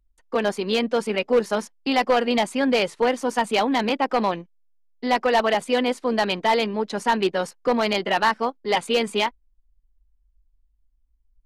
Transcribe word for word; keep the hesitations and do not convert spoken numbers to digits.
conocimientos y recursos, y la coordinación de esfuerzos hacia una meta común. La colaboración es fundamental en muchos ámbitos, como en el trabajo, la ciencia,